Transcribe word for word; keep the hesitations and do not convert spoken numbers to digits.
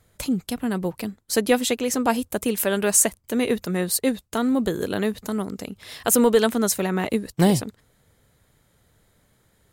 tänka på den här boken. Så att jag försöker liksom bara hitta tillfällen då jag sätter mig utomhus utan mobilen, utan någonting. Alltså mobilen får inte ens följa med ut. Nej. Liksom.